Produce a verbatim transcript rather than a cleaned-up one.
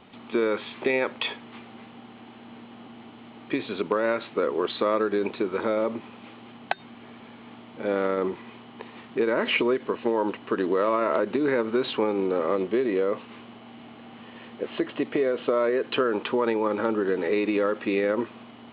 uh, stamped pieces of brass that were soldered into the hub. Um, it actually performed pretty well. I, I do have this one uh, on video. At sixty P S I, it turned twenty-one eighty R P M.